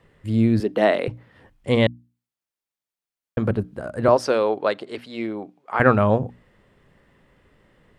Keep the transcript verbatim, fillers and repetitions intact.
views a day, and but it, uh, it also like if you I don't know